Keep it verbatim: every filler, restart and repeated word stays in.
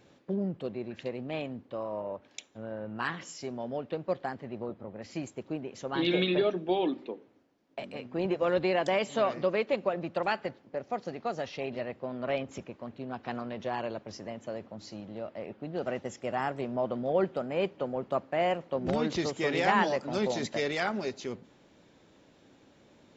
punto di riferimento eh, massimo, molto importante di voi progressisti. Quindi, insomma, il miglior per... volto. Eh, eh, quindi voglio dire, adesso dovete, vi trovate per forza di cosa a scegliere con Renzi che continua a cannoneggiare la Presidenza del Consiglio, e quindi dovrete schierarvi in modo molto netto, molto aperto, molto noi ci schieriamo, noi ci schieriamo e ci